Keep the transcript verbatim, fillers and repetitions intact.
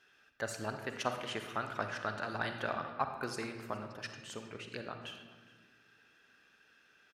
Das landwirtschaftliche Frankreich stand allein da, abgesehen von Unterstützung durch Irland.